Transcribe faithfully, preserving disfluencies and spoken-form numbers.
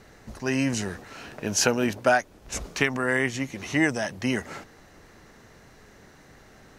leaves or in some of these back timber areas, you can hear that deer.